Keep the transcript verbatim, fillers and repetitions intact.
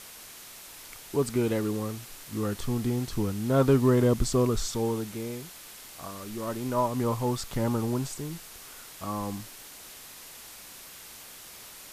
What's good, everyone? You are tuned in to another great episode of Soul of the Game. Uh, you already know I'm your host, Cameron Winston. Um,